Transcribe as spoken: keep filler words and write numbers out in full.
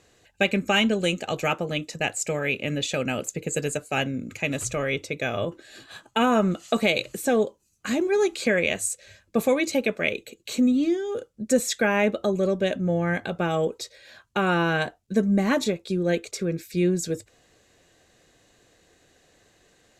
If I can find a link, I'll drop a link to that story in the show notes because it is a fun kind of story to go. Um, okay, so I'm really curious. Before we take a break, can you describe a little bit more about uh, the magic you like to infuse with